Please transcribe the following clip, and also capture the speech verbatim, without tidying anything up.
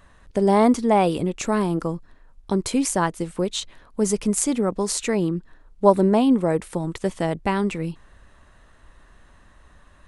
The land lay in a triangle, on two sides of which was a considerable stream, while the main road formed the third boundary.